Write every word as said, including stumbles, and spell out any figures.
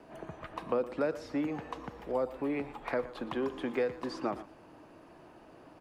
But let's see what we have to do to get this nothing.